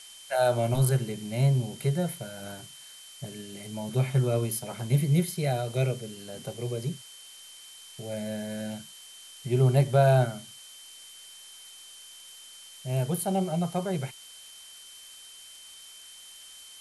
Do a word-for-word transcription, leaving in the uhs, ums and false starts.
مناظر لبنان وكده، فالموضوع حلو قوي صراحة. نف- نفسي اجرب التجربة دي. ويقولوا هناك بقى. آه، بص انا انا طبعي